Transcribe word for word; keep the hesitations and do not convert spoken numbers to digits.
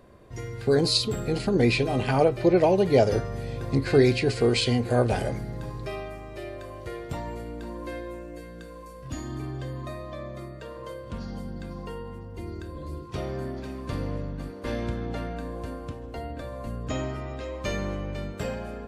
for ins information on how to put it all together and create your first hand-carved item.